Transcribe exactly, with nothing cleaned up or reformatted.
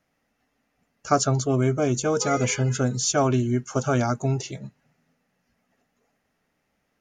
他曾作为外交家的身份效力于葡萄牙宫廷。